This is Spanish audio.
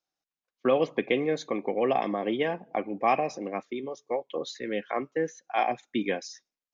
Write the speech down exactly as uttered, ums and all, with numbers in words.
Flores pequeñas con corola amarilla, agrupadas en racimos cortos semejantes a espigas.